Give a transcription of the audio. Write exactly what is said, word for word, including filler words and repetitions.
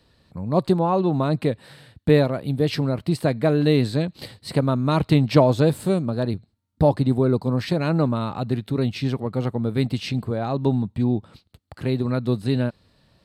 Un ottimo album anche per invece un artista gallese, si chiama Martin Joseph, magari pochi di voi lo conosceranno, ma addirittura ha inciso qualcosa come venticinque album più credo una dozzina